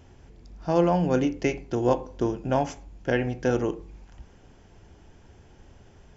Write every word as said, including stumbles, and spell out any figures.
How Long Will IT Take to Walk to North Perimeter Road